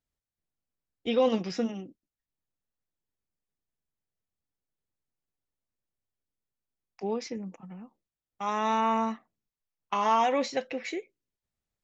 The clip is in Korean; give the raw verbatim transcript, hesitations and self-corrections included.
이거는 무슨, 무엇이든 팔아요? 아, 아로 시작해, 혹시?